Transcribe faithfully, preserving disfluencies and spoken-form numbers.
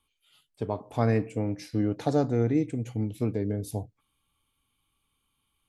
이제 막판에 좀 주요 타자들이 좀 점수를 내면서